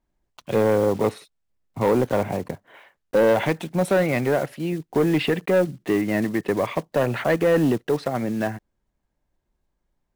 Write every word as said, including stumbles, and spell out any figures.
أه بص، هقول لك على حاجة. أه حتة مثلا يعني، لا، في كل شركة بت يعني بتبقى حاطة الحاجة اللي بتوسع منها.